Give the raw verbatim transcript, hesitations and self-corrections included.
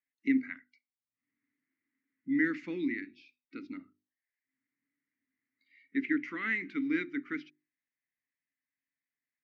impact. Mere foliage does not. If you're trying to live the Christian